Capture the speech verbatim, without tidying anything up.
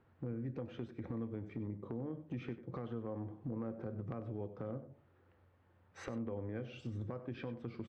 Witam wszystkich na nowym filmiku. Dzisiaj pokażę Wam monetę dwa złote Sandomierz z dwa tysiące szóstego